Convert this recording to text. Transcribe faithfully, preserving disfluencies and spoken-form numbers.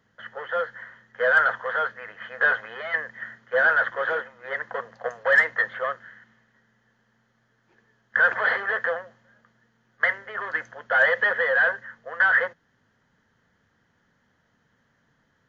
Cosas, que hagan las cosas dirigidas bien, que hagan las cosas bien con, con buena intención. ¿No es posible que un mendigo diputadete federal, una gente